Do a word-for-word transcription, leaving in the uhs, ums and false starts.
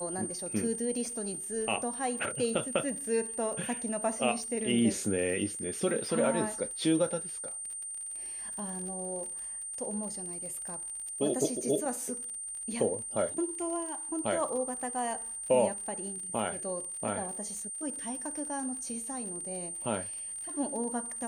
なんでしょう、うん、トゥードゥーリストにずっと入っていつつずっと先延ばしにしてるんです。いいですね、いいですね。それそれあれですか、はい、中型ですか？あのと思うじゃないですか。私実はすいや、はい、本当は本当は大型が、ね、やっぱりいいんですけど、はい、ただ私すごい体格があの小さいので、はい、多分大型